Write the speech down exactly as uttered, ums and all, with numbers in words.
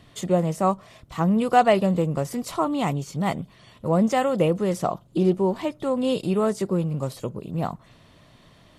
주변에서 방류가 발견된 것은 처음이 아니지만 원자로 내부에서 일부 활동이 이루어지고 있는 것으로 보이며